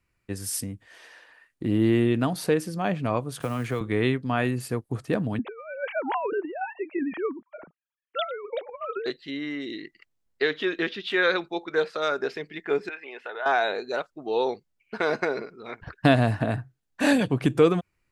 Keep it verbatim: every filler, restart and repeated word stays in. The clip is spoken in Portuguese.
assim. E não sei esses mais novos que eu não joguei, mas eu curtia muito. É que eu te, eu te tinha um pouco dessa, dessa implicânciazinha, sabe? Ah, gráfico bom. O que todo